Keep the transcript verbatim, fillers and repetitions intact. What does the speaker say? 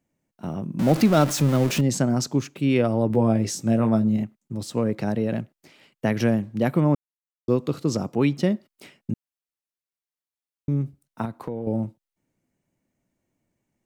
motiváciu na učenie sa na skúšky alebo aj smerovanie vo svojej kariére. Takže ďakujem veľmi, že do tohto zapojíte. Ako